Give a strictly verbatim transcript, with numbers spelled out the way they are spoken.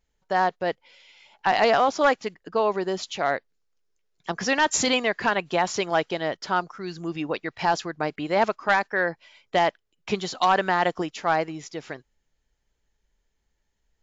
that, but I, I also like to go over this chart because um, they're not sitting there kind of guessing like in a Tom Cruise movie what your password might be. They have a cracker that can just automatically try these different